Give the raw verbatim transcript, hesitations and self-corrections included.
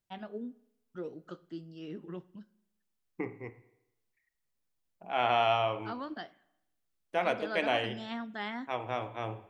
Em nó uống rượu cực kỳ nhiều luôn. À, Ông có thể chắc là ông trả lời cái đó có phải này. Nga không ta? Không không không